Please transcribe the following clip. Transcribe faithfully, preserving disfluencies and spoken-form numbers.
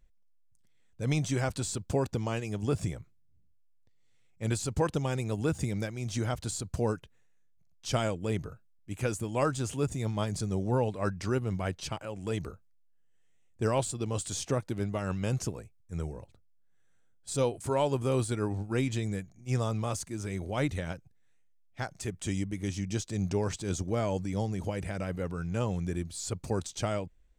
That means you have to support the mining of lithium. And to support the mining of lithium, that means you have to support child labor, because the largest lithium mines in the world are driven by child labor. They're also the most destructive environmentally in the world. So for all of those that are raging that Elon Musk is a white hat, hat tip to you, because you just endorsed as well the only white hat I've ever known that supports child